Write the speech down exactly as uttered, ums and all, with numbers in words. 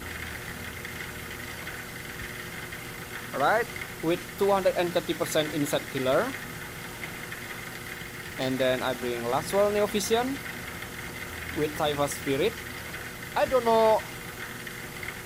Alright, with two hundred thirty percent inside killer. And then I bring Laswell Neo Vision with Taiva Spirit. I don't know